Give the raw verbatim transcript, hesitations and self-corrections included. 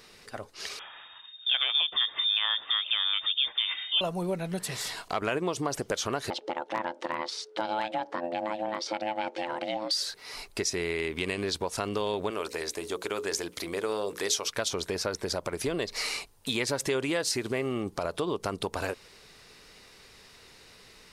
Claro. Hola, muy buenas noches. Hablaremos más de personajes. Pero claro, tras todo ello también hay una serie de teorías que se vienen esbozando, bueno, desde yo creo desde el primero de esos casos, de esas desapariciones. Y esas teorías sirven para todo, tanto para